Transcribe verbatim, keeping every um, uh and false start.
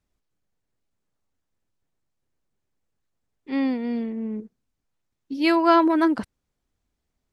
うんうんうん。企業側もなんか